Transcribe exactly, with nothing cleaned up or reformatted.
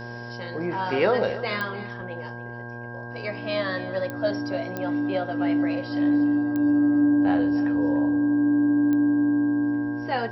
Well, you feel it. The sound coming up through the table. Put your hand really close to it and you'll feel the vibration. That is cool. So